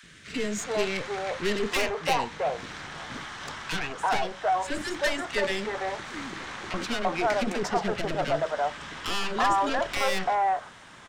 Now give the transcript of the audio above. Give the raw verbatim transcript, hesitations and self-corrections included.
Here's the really fat thing. Alright, so, so since it's Thanksgiving, I'm trying to get people to talk about it. Uh, let's look at